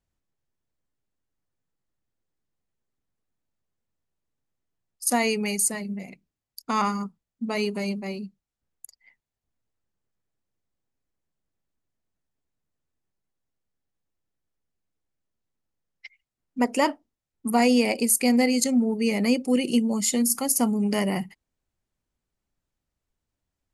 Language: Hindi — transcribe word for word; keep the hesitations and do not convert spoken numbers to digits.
सही में सही में। हाँ, वही वही वही। मतलब वही है, इसके अंदर ये जो मूवी है ना, ये पूरी इमोशंस का समुंदर है।